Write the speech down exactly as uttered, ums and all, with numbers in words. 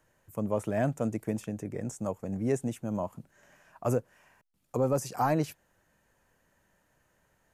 Von was lernt dann die künstliche Intelligenz noch, wenn wir es nicht mehr machen? Also, aber was ich eigentlich